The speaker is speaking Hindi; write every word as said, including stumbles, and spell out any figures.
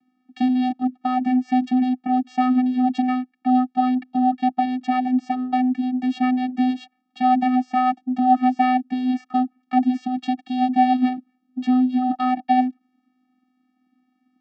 जिले उत्पादन से जुड़ी प्रोत्साहन योजना दो पॉइंट दो के परिचालन संबंधी दिशा निर्देश चौदह सात दो हजार तेईस को अधिसूचित किए गए हैं, जो यू आर एल